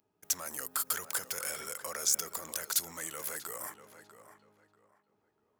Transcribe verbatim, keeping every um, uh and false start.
tmaniok kropka p l oraz do kontaktu mailowego.